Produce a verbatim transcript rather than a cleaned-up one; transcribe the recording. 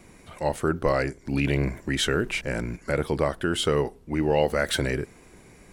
offered by leading research and medical doctors, so we were all vaccinated.